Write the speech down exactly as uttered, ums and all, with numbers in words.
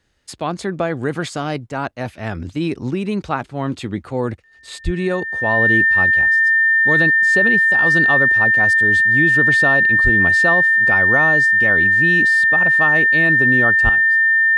Sponsored by Riverside dot f m, the leading platform to record studio-quality podcasts. More than seventy thousand other podcasters use Riverside, including myself, Guy Raz, Gary Vee, Spotify, and The New York Times.